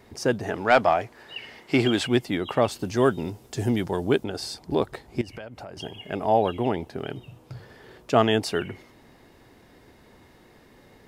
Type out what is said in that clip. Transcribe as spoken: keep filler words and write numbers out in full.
and said to him, Rabbi, he who is with you across the Jordan, to whom you bore witness, look, he's baptizing, and all are going to him. John answered,